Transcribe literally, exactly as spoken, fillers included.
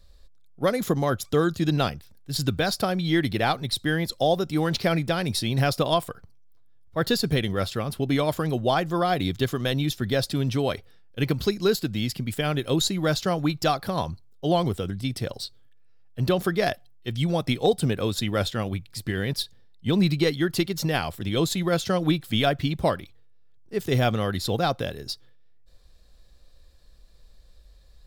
Running from March third through the ninth, this is the best time of year to get out and experience all that the Orange County dining scene has to offer. Participating restaurants will be offering a wide variety of different menus for guests to enjoy, and a complete list of these can be found at O C restaurant week dot com, along with other details. And don't forget, if you want the ultimate O C Restaurant Week experience, you'll need to get your tickets now for the O C Restaurant Week V I P party. If they haven't already sold out, that is.